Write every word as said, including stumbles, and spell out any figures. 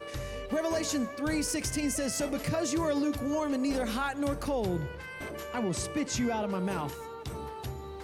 Revelation three sixteen says, so because you are lukewarm and neither hot nor cold, I will spit you out of my mouth.